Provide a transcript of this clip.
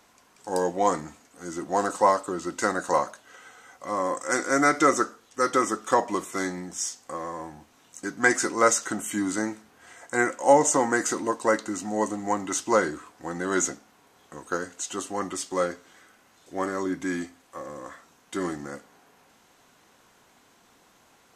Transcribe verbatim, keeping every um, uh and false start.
or one? Is it one o'clock or is it ten o'clock? Uh, and, and that does a that does a couple of things. Um, it makes it less confusing, and it also makes it look like there's more than one display when there isn't. Okay, it's just one display, one L E D uh, doing that.